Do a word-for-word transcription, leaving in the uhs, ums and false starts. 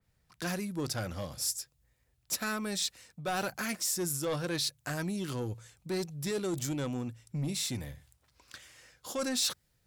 غریب و تنهاست. طعمش برعکس ظاهرش عمیق و به دل و جونمون میشینه. خودش